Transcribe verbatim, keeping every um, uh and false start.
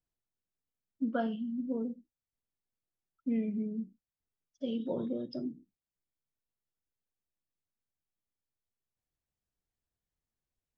वही बोल। हम्म हम्म। सही बोल रहे हो तुम।